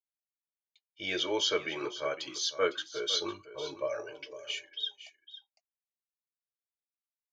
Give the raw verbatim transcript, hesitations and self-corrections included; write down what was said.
He has also been the party's spokesperson on environmental issues.